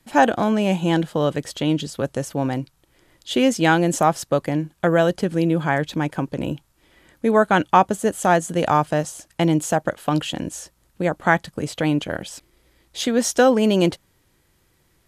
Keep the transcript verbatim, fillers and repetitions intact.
I've had only a handful of exchanges with this woman. She is young and soft-spoken, a relatively new hire to my company. We work on opposite sides of the office and in separate functions. We are practically strangers. She was still leaning into